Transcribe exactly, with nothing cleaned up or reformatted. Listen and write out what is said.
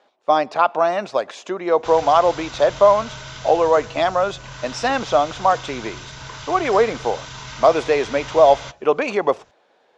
Find top brands like Studio Pro Model Beats headphones, Polaroid cameras, and Samsung smart T Vs. So what are you waiting for? Mother's Day is May twelfth. It'll be here before...